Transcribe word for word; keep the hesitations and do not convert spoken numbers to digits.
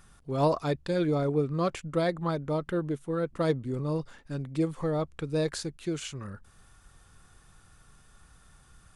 Well, I tell you, I will not drag my daughter before a tribunal and give her up to the executioner.